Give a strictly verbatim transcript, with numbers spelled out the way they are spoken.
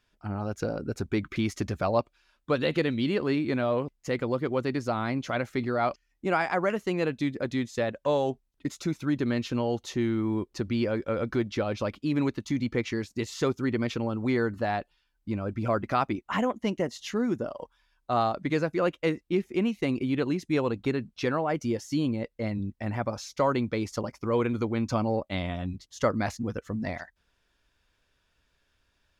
I don't know, that's a that's a big piece to develop. But they could immediately, you know, take a look at what they design, try to figure out, you know, I, I read a thing that a dude a dude said, oh, it's too three-dimensional to to be a, a good judge. Like, even with the two D pictures, it's so three-dimensional and weird that, you know, it'd be hard to copy. I don't think that's true, though, uh, because I feel like if anything, you'd at least be able to get a general idea seeing it and and have a starting base to, like, throw it into the wind tunnel and start messing with it from there.